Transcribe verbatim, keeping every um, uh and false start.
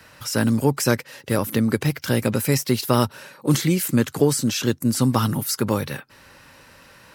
seinem Rucksack, der auf dem Gepäckträger befestigt war, und schlief mit großen Schritten zum Bahnhofsgebäude.